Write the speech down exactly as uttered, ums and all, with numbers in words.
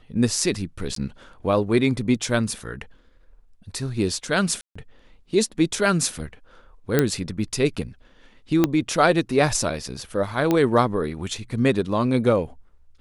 in the city prison while waiting to be transferred. Until he is transferred, he is to be transferred. Where is he to be taken? He will be tried at the assizes for a highway robbery which he committed long ago.